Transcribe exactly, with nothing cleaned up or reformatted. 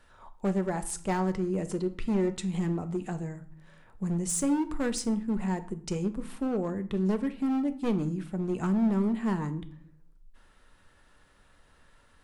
or the rascality as it appeared to him of the other, when the same person who had the day before delivered him the guinea from the unknown hand